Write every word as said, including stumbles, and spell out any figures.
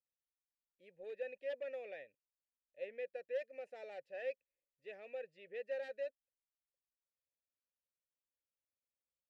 ई भोजन के बनौलनि? एहिमे ततेक मसाला छैक जे हमर जीभे जरा देत।